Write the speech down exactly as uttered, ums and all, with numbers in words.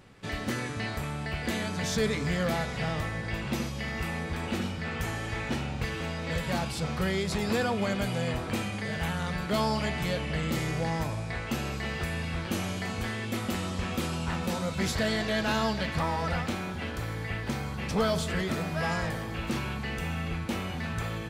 Kansas City, here I come. They got some crazy little women there, and I'm gonna get me one. I'm gonna be standing on the corner, twelfth street and Vine.